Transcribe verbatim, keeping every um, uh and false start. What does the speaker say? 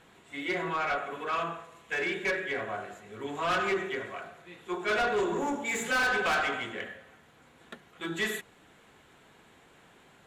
कि ये हमारा प्रोग्राम तरीकत के हवाले से, रूहानियत के हवाले, तो कल्ब और रूह की इस्लाह की बातें की जाए। तो जिस